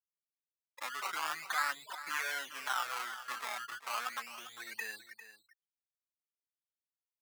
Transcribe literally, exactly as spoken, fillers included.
At the same time, spears and arrows began to fall among the invaders.